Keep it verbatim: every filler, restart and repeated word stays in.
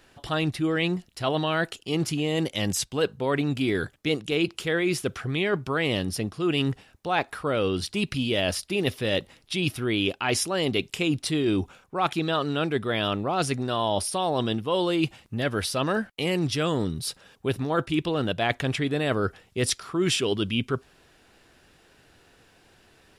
Alpine Touring, Telemark, N T N, and Split Boarding Gear. Bentgate carries the premier brands including Black Crows, D P S, Dynafit, G three, Icelandic, K two, Rocky Mountain Underground, Rosignol, Solomon, Volley, Never Summer, and Jones. With more people in the backcountry than ever, it's crucial to be prepared.